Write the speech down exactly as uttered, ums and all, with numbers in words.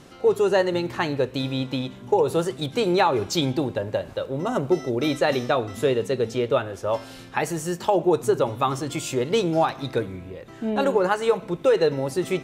或坐在那边看一个 D V D， 或者说是一定要有进度等等的。我们很不鼓励在零到五岁的这个阶段的时候，孩子是透过这种方式去学另外一个语言。嗯、那如果他是用不对的模式去